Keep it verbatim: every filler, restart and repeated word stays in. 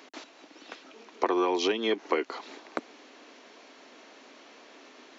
продолжение пэк